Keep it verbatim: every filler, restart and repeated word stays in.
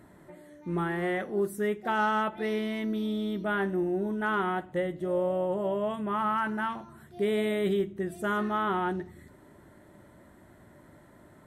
मैं उसका प्रेमी बनूं नाथ जो मानव के हित समान।